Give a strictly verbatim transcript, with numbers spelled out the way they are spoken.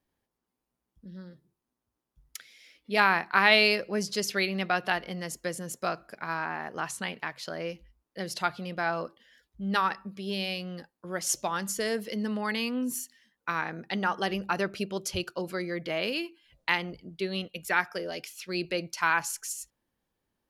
Mhm. Yeah, I was just reading about that in this business book uh, last night, actually. I was talking about not being responsive in the mornings um, and not letting other people take over your day and doing exactly like three big tasks